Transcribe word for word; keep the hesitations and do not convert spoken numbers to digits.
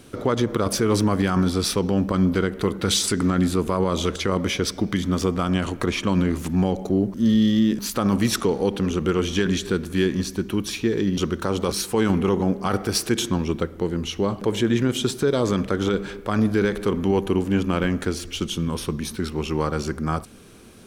W zakładzie pracy rozmawiamy ze sobą. Pani dyrektor też sygnalizowała, że chciałaby się skupić na zadaniach określonych w M O ku i stanowisko o tym, żeby rozdzielić te dwie instytucje i żeby każda swoją drogą artystyczną, że tak powiem, szła, powzięliśmy wszyscy razem. Także pani dyrektor, było to również na rękę, z przyczyn osobistych złożyła rezygnację.